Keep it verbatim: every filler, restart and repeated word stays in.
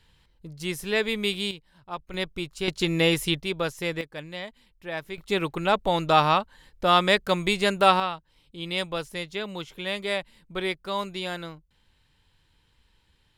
जिसलै बी मिगी अपने पिच्छें चेन्नई सिटी बस्सें दे कन्नै ट्रैफिक च रुकना पौंदा हा तां में कंबी जंदा हा। इ'नें बस्सें च मुश्कलें गै ब्रेकां होंदियां न।